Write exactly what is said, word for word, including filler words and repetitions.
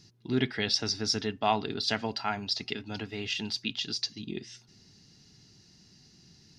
Ludacris has visited Baulu several times to give motivation speeches to the youth.